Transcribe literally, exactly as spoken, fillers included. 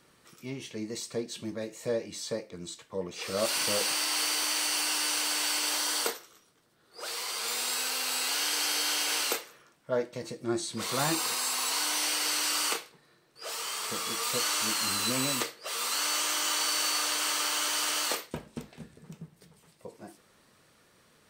Usually this takes me about thirty seconds to polish it up, but right, get it nice and black. So it's absolutely ringing. Put that